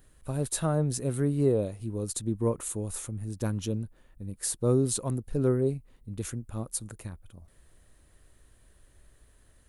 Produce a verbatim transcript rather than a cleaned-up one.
Five times every year he was to be brought forth from his dungeon and exposed on the pillory in different parts of the capital.